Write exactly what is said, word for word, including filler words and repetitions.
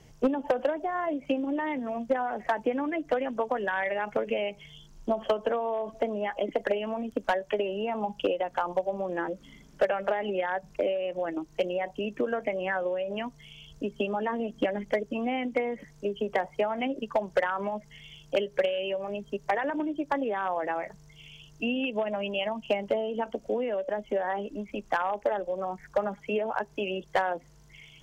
Y nosotros ya hicimos la denuncia, o sea, tiene una historia un poco larga porque nosotros tenía ese predio municipal, creíamos que era campo comunal, pero en realidad, eh, bueno, tenía título, tenía dueño. Hicimos las gestiones pertinentes, licitaciones y compramos el predio municipal a la municipalidad ahora, ¿verdad? Y bueno, vinieron gente de Isla Pucú y de otras ciudades incitados por algunos conocidos activistas